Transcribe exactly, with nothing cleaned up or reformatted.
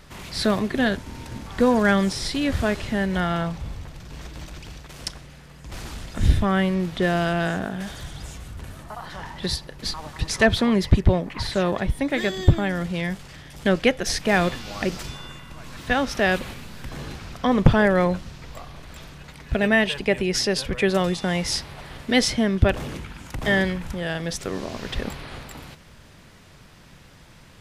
So I'm gonna go around, see if I can uh, find uh, just stab some of these people. So I think I got the pyro here. No, get the scout. I fell stab on the pyro, but I managed to get the assist, which is always nice. Miss him, but and yeah, I missed the revolver too.